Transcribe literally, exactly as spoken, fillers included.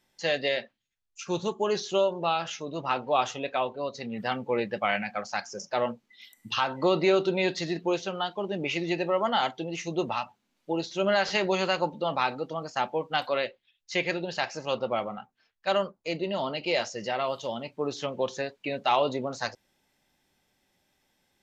হচ্ছে যে শুধু পরিশ্রম বা শুধু ভাগ্য আসলে কাউকে হচ্ছে নির্ধারণ করে দিতে পারে না কারো সাকসেস। কারণ ভাগ্য দিয়েও তুমি হচ্ছে যদি পরিশ্রম না করো তুমি বেশি দূর যেতে পারবে না। আর তুমি যদি শুধু ভাব পরিশ্রমের আশায় বসে থাকো, তোমার ভাগ্য তোমাকে সাপোর্ট না করে, সেক্ষেত্রে তুমি সাকসেসফুল হতে পারবে না। কারণ এই দুনিয়া অনেকেই আছে যারা হচ্ছে অনেক পরিশ্রম করছে কিন্তু তাও জীবনে সাকসেস